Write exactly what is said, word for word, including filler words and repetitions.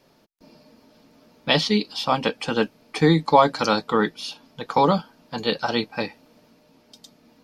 Massey assigned it to the two Guaycura groups, Nakora and the Aripe.